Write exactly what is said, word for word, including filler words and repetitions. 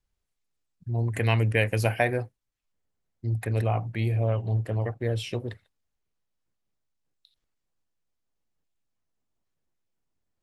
ممكن أعمل بيها كذا حاجة. ممكن ألعب بيها، ممكن أروح بيها الشغل.